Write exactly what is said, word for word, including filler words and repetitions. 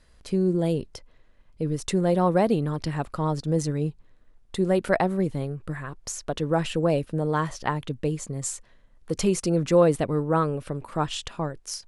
Too late. It was too late already not to have caused misery. Too late for everything, perhaps, but to rush away from the last act of baseness, the tasting of joys that were wrung from crushed hearts.